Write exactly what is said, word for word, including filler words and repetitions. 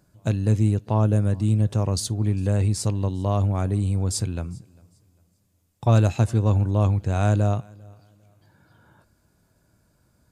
الذي طال مدينة رسول الله صلى الله عليه وسلم. قال حفظه الله تعالى: